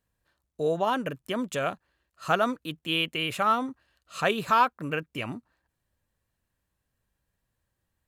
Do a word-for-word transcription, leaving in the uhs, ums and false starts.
ओवानृत्यं च हलम् इत्येतेषां हैहाक् नृत्यं